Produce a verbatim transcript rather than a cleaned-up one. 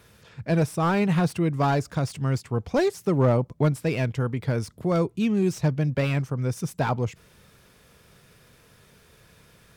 And a sign has to advise customers to replace the rope once they enter because, quote, emus have been banned from this establishment.